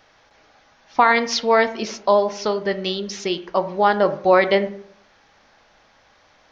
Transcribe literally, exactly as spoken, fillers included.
Farnsworth is also the namesake of one of Borden